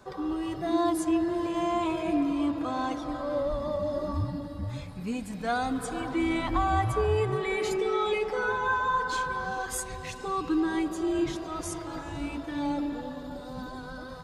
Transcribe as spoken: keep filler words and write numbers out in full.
Мы на земле не поем, ведь дан тебе один лишь только час, чтоб найти, что скрыто.